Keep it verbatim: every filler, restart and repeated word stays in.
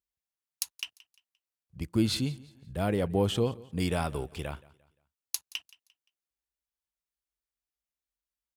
Thikũ ici ndarĩa mboco nĩ irathũkĩra.